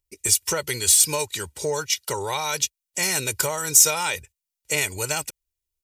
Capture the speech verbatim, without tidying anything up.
is prepping to smoke your porch, garage, and the car inside. And without the